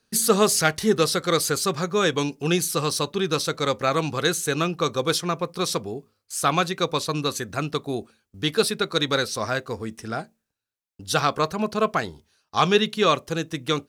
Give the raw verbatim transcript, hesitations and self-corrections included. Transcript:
ଉଣେଇଶଶହ ଷାଠିଏ ଦଶକର ଶେଷ ଭାଗ ଏବଂ ଉଣେଇଶଶହ ସତୁରି ଦଶକର ପ୍ରାରମ୍ଭରେ ସେନଙ୍କ ଗବେଷଣାପତ୍ର ସବୁ ସାମାଜିକ ପସନ୍ଦ ସିଦ୍ଧାନ୍ତକୁ ବିକଶିତ କରିବାରେ ସହାୟକ ହୋଇଥିଲା, ଯାହା ପ୍ରଥମ ଥର ପାଇଁ ଆମେରିକୀୟ ଅର୍ଥନୀତିଜ୍ଞ